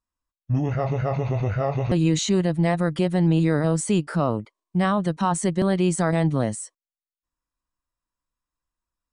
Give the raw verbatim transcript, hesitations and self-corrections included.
You should have never given me your O C code. Now the possibilities are endless.